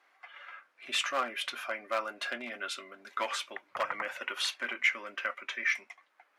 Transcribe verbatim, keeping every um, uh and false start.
He strives to find Valentinianism in the Gospel by a method of spiritual interpretation.